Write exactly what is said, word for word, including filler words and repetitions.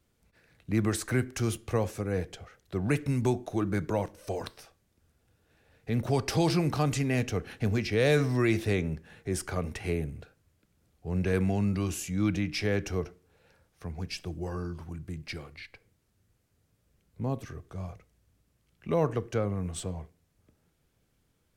Liber Scriptus proferator, the written book will be brought forth. In quototum continetur, in which everything is contained. Unde mundus judicetur, from which the world will be judged. Mother of God, Lord, look down on us all.